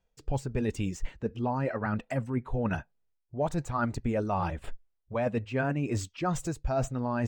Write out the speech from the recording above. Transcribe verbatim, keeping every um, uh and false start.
possibilities that lie around every corner. What a time to be alive, where the journey is just as personalized